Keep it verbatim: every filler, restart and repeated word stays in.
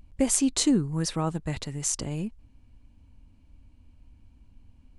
Bessie too was rather better this day.